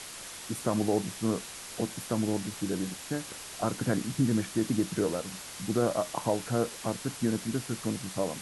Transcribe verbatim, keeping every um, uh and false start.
İstanbul ordusunu o İstanbul ordusuyla birlikte artık hani ikinci meşruiyeti getiriyorlar. Bu da halka artık yönetimde söz konusu sağlamış.